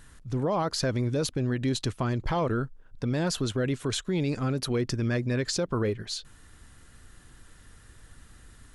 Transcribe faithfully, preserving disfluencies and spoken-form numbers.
The rocks having thus been reduced to fine powder, the mass was ready for screening on its way to the magnetic separators.